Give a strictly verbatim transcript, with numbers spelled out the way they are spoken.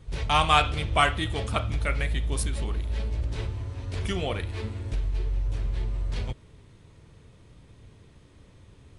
आम आदमी पार्टी को खत्म करने की कोशिश हो रही है। क्यों हो रही है?